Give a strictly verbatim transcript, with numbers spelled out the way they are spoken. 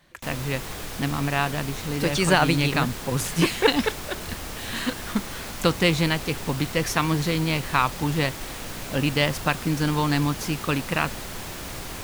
Takže nemám ráda, když lidé to chodí závidím. Někam pozdě. Totéž, že na těch pobytech samozřejmě chápu, že lidé s Parkinsonovou nemocí kolikrát